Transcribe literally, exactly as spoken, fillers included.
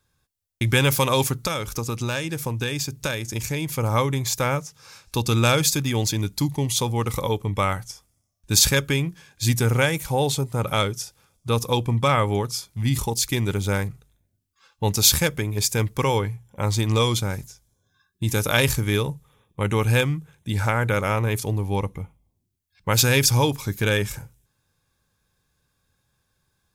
Ik ben ervan overtuigd dat het lijden van deze tijd in geen verhouding staat tot de luister die ons in de toekomst zal worden geopenbaard. De schepping ziet er reikhalzend naar uit dat openbaar wordt wie Gods kinderen zijn. Want de schepping is ten prooi aan zinloosheid. Niet uit eigen wil, maar door hem die haar daaraan heeft onderworpen. Maar ze heeft hoop gekregen.